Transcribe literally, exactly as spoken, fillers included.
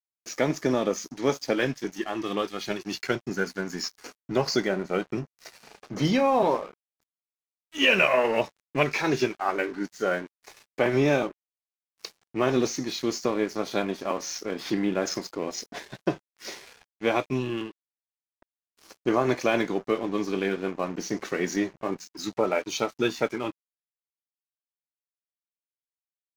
Das ist ganz genau das. Du hast Talente, die andere Leute wahrscheinlich nicht könnten, selbst wenn sie es noch so gerne wollten. Bio, you know, man kann nicht in allem gut sein. Bei mir, meine lustige Schulstory ist wahrscheinlich aus äh, Chemie-Leistungskurs. Wir hatten, wir waren eine kleine Gruppe und unsere Lehrerin war ein bisschen crazy und super leidenschaftlich, hat den